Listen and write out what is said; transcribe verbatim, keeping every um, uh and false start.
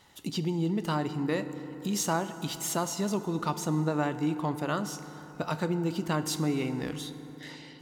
iki bin yirmi tarihinde İSAR İhtisas Yaz Okulu kapsamında verdiği konferans ve akabindeki tartışmayı yayınlıyoruz.